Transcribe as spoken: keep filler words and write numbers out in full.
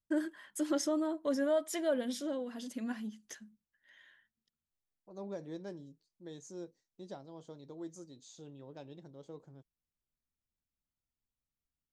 怎么说呢？我觉得这个人设我还是挺满意的。我那我感觉，那你每次你讲这么说，你都为自己痴迷，我感觉你很多时候可能